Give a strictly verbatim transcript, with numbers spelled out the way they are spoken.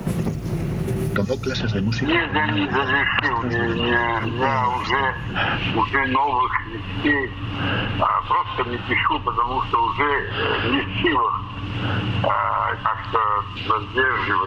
¿Tomó clases de música? Я, я уже, уже новых вещей а, просто не пишу, потому что уже не в силах а, как-то задерживать